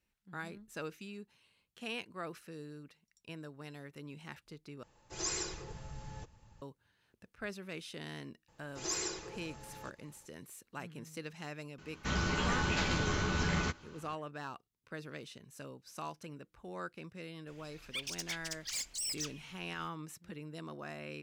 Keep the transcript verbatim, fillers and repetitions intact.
mm-hmm. right? So if you can't grow food in the winter, then you have to do a, the preservation of pigs, for instance. Like mm-hmm. instead of having a big barbecue, it was all about preservation. So salting the pork and putting it away for the winter, doing hams, putting them away